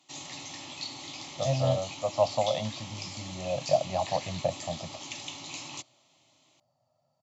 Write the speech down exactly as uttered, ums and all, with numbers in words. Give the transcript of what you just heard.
Dat, uh, dat was wel eentje die, die, uh, ja, die had wel impact, vond ik.